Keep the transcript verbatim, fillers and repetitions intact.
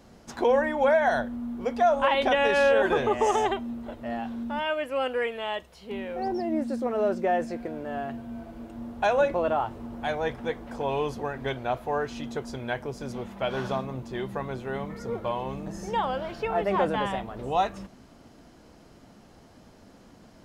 Corey wear? Look how low cut this shirt is. Yeah. I was wondering that too. Yeah, maybe he's just one of those guys who can, uh, I like, pull it off. I like that clothes weren't good enough for her. She took some necklaces with feathers on them too from his room, some bones. No, she always I think those that. are the same ones. What?